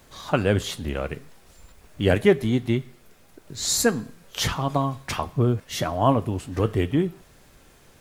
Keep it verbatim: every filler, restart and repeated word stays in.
할랩신디야리 야르게디디 심 차다 작부想完了都是着对对